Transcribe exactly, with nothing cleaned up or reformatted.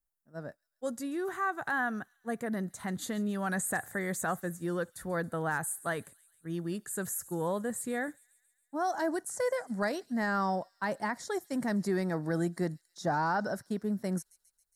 I love it. Well, do you have um like an intention you want to set for yourself as you look toward the last like three weeks of school this year? Well, I would say that right now, I actually think I'm doing a really good job of keeping things